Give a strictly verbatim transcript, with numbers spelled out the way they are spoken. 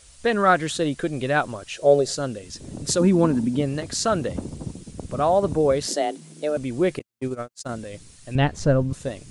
Ben Rogers said he couldn't get out much, only Sundays, and so he wanted to begin next Sunday. But all the boys said it would be wicked to do it on Sunday, and that settled the thing.